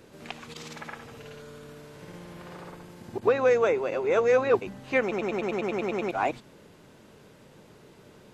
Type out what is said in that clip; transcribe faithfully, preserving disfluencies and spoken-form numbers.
Wait, wait, wait, wait, wait, wait, wait, wait. Hear me, me, me, me, me, me, me, me, right?